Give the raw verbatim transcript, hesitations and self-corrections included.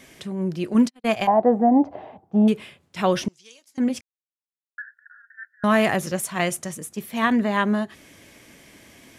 die unter der Erde sind, die tauschen wir jetzt nämlich neu. Also das heißt, das ist die Fernwärme.